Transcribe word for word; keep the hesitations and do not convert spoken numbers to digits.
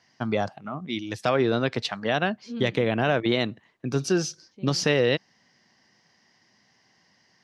chambeara, ¿no? Y le estaba ayudando a que chambeara mm. y a que ganara bien. Entonces, sí. no sé, ¿eh?